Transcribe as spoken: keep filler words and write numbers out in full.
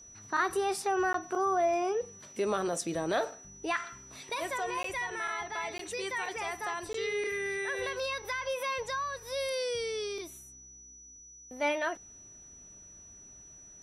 Wart ihr schon mal bowlen? Wir machen das wieder, ne? Ja. Bis, Bis zum nächsten Mal bei den Spielzeugtestern. Tschüss. Und Flammi und Sabi sind so süß. Wenn euch